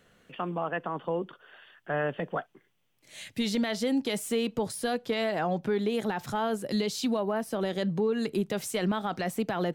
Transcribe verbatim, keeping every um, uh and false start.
Alexandre Barrette, entre autres. Euh, fait que ouais. Puis j'imagine que c'est pour ça qu'on peut lire la phrase « Le Chihuahua sur le Red Bull est officiellement remplacé par le